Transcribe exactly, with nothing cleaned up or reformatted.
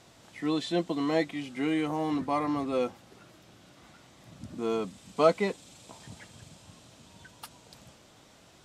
It's really simple to make. You just drill your hole in the bottom of the the bucket.